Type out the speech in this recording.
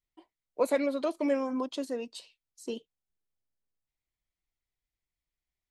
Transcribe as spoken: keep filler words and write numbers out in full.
O sea, nosotros comemos mucho ceviche, sí.